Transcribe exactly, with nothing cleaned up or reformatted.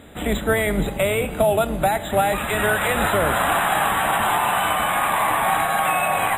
She screams A colon backslash enter insert.